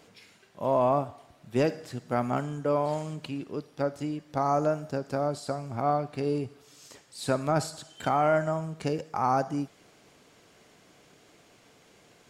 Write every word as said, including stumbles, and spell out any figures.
और व्यक्त ब्रह्मांडों की उत्पत्ति, पालन तथा संहार के समस्त कारणों के आदि